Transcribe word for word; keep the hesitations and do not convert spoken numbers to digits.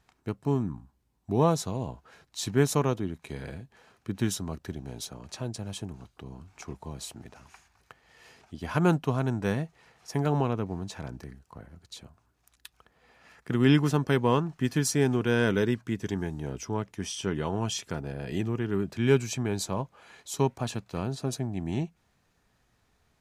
몇 분 모아서 집에서라도 이렇게 비틀스 음악 들으면서 차 한잔 하시는 것도 좋을 것 같습니다. 이게 하면 또 하는데 생각만 하다 보면 잘 안 될 거예요. 그렇죠? 그리고 일구삼팔 번 비틀스의 노래 Let It Be 들으면요. 중학교 시절 영어 시간에 이 노래를 들려주시면서 수업하셨던 선생님이